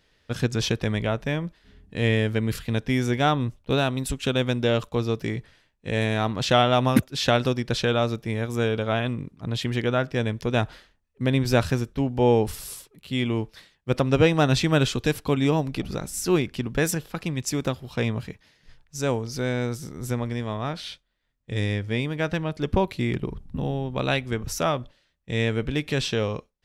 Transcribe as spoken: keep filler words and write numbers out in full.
מברך את זה שאתם הגעתם, ומבחינתי זה גם, אתה יודע, מין סוג של אבן דרך כזאתי, שאל, אמרת, שאלת אותי את השאלה הזאת, איך זה לראיין אנשים שגדלתי עליהם, אתה יודע, בין אם זה אחרי זה טובו, כאילו, ואתה מדבר עם האנשים האלה שוטף כל יום, כאילו זה עשוי, כאילו באיזה פאקים מציאות אנחנו חיים, אחי. זהו, זה, זה, זה מגניב ממש. ואם הגעתם לפה, כאילו, תנו בלייק ובסאב, ובלי קשר,